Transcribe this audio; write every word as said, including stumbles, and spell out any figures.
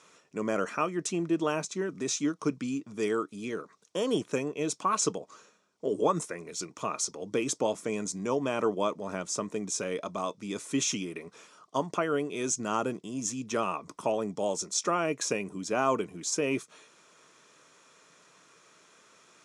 No matter how your team did last year, this year could be their year. Anything is possible. Well, one thing isn't possible. Baseball fans, no matter what, will have something to say about the officiating. Umpiring is not an easy job. Calling balls and strikes, saying who's out and who's safe.